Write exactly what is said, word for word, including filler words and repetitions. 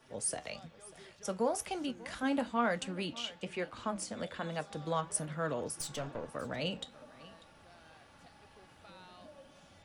setting. So goals can be kind of hard to reach if you're constantly coming up to blocks and hurdles to jump over, right?